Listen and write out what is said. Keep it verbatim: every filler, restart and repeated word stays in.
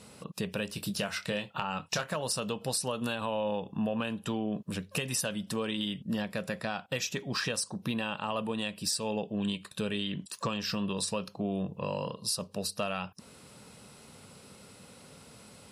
tie preteky ťažké a čakalo sa do posledného momentu, že kedy sa vytvorí nejaká taká ešte užšia skupina alebo nejaký solo únik, ktorý v konečnom dôsledku sa postará